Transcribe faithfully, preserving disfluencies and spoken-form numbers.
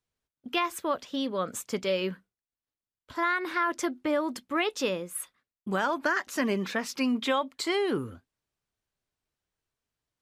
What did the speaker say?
Guess what he wants to do? Plan how to build bridges. Well, that's an interesting job too.